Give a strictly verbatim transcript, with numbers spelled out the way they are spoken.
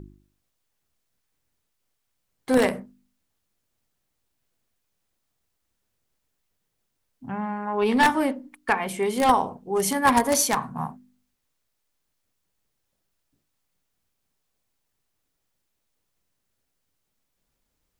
对，嗯，我应该会改学校，我现在还在想呢。